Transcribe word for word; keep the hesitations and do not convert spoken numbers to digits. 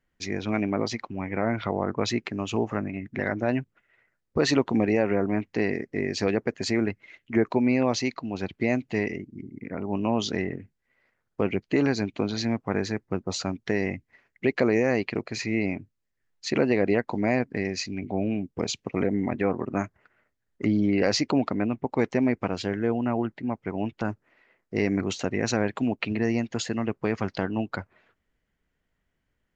si es un animal así como de granja o algo así que no sufra ni le hagan daño, pues sí lo comería realmente, eh, se oye apetecible. Yo he comido así como serpiente y algunos eh, pues reptiles, entonces sí me parece pues bastante rica la idea y creo que sí, sí la llegaría a comer eh, sin ningún pues problema mayor, ¿verdad? Y así como cambiando un poco de tema y para hacerle una última pregunta, eh, me gustaría saber como qué ingrediente a usted no le puede faltar nunca.